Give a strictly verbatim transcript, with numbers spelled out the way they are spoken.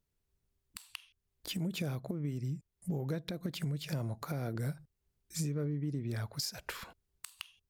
kimu kyakubiri bw'ogattako kimu kya mukaaga ziba bibiri bya kusatu.